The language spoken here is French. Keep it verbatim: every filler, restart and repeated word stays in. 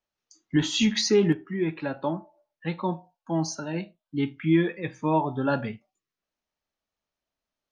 Le succès le plus éclatant récompenserait les pieux efforts de l'abbé.